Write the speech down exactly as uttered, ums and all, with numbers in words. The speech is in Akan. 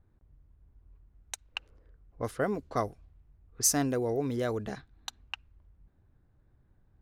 Wɔfrɛ me Kwaw osiane dɛ wɔwoo me Yawda.